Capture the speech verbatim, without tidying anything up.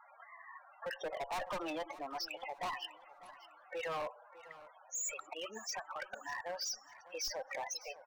porque tratar con ella tenemos que tratar, pero sentirnos afortunados es otro aspecto.